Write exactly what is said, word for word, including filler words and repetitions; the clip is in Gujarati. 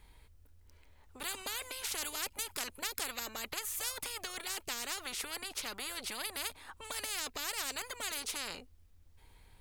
બ્રહ્માંડની શરૂઆતની કલ્પના કરવા માટે સૌથી દૂરના તારા વિશ્વોની છબીઓ જોઈને મને અપાર આનંદ મળે છે.